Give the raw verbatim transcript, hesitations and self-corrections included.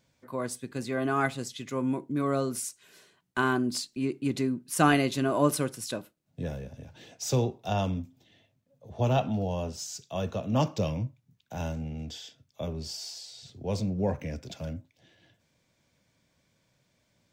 of course, because you're an artist, you draw m- murals and you, you do signage and all sorts of stuff. Yeah, yeah, yeah. So um, what happened was I got knocked down and I was, wasn't working at the time.